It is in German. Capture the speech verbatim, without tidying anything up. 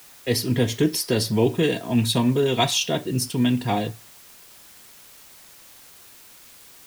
Es unterstützt das Vocal Ensemble Rastatt instrumental.